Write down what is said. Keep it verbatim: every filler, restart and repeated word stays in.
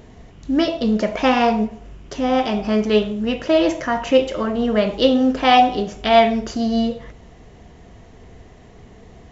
Made in Japan. Care and handling. Replace cartridge only when ink tank is empty.